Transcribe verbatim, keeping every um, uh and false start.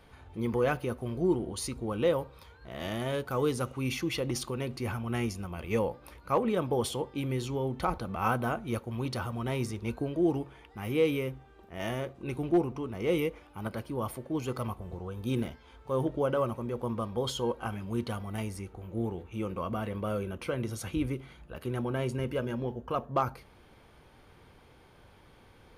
Nyimbo yake ya Kunguru usiku wa leo e, kaweza kuishusha disconnect ya Harmonize na Mario. Kauli ya Mbosso imezua utata baada ya kumuita Harmonize ni kunguru na yeye Eh, ni kunguru tu na yeye anatakiwa afukuzwe kama kunguru wengine. Kwa hiyo huku wadau wanakuambia kwamba Mbosso amemuita Harmonize kunguru. Hiyo ndo habari ambayo ina trend sasa hivi, lakini Harmonize naye pia ameamua ku clap back